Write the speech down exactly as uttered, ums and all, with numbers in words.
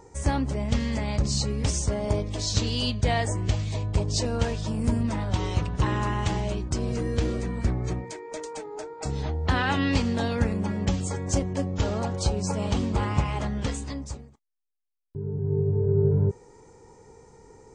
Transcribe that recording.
Something that you said, 'cause she doesn't get your humor like I do. I'm in the room, it's a typical Tuesday night. I'm listening to